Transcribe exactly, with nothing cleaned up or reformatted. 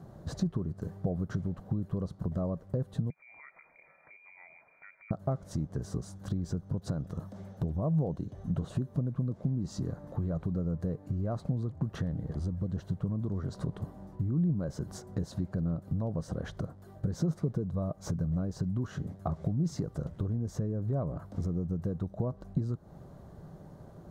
С титулите, повечето от които разпродават ефтино на акциите с трийсет процента. Това води до свикването на комисия, която да даде ясно заключение за бъдещето на дружеството. Юли месец е свикана нова среща. Присъстват едва седемнайсет души, а комисията дори не се явява, за да даде доклад и за